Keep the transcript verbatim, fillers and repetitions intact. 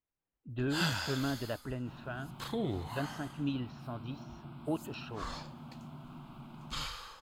deux chemin de la Pleine Fin, vingt-cinq mille cent dix Haute-Chaux.